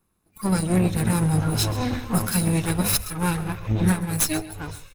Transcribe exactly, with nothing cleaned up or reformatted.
ko bayurira ari amabuye bakayurira bafite abana nta mazi yo kunywa.